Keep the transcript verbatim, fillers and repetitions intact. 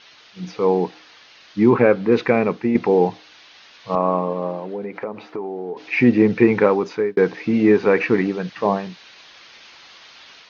And so you have this kind of people. Uh, when it comes to Xi Jinping, I would say that he is actually even trying